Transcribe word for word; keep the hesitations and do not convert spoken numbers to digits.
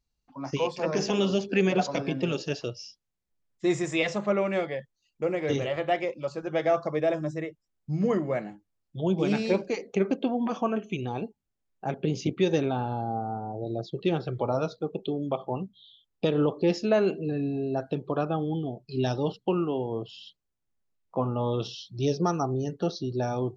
con las Sí, cosas. creo que son los dos primeros capítulos esos. Sí, sí, sí, eso fue lo único que, lo único que, pero es Sí, verdad que Los Siete Pecados Capitales es una serie muy buena. muy buena. Creo Y que, creo que tuvo un bajón al final, al principio de la, de las últimas temporadas, creo que tuvo un bajón, pero lo que es la, la temporada uno y la dos con los, con los diez mandamientos y la